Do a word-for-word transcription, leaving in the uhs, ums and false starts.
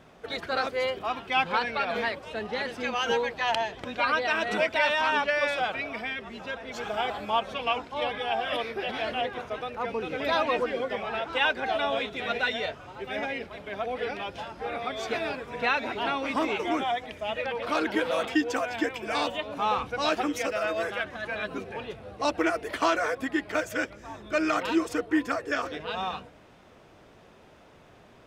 किस तरह से अब क्या करेंगे संजय सिंह को कहाँ कहाँ चोट आया आपको सर? है बीजेपी विधायक मार्शल आउट किया गया है और इनका कहना है कि सदन के अंदर क्या क्या घटना हुई थी बताइए। क्या घटना हुई थी? कल के लाठी चार्ज के खिलाफ आज हम सदन में अपना दिखा रहे थे कि कैसे कल लाठियों से पीटा गया है।